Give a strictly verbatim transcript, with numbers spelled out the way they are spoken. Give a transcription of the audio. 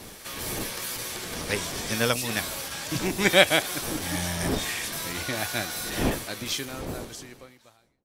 Okay, yun na lang muna. Ayan. Additional na gusto niyo pang ibahagi.